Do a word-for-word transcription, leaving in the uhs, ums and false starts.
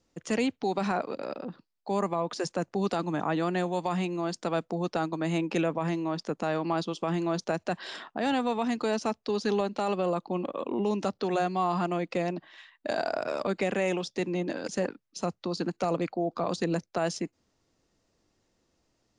Et se riippuu vähän korvauksesta, että puhutaanko me ajoneuvovahingoista vai puhutaanko me henkilövahingoista tai omaisuusvahingoista, että ajoneuvovahinkoja sattuu silloin talvella, kun lunta tulee maahan oikein, oikein reilusti, niin se sattuu sinne talvikuukausille tai sitten